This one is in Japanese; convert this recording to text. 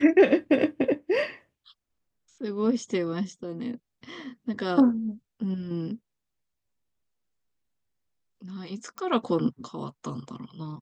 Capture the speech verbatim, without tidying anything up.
過ごしてましたね。なんか、うん。うん、な、いつからこん変わったんだろうな。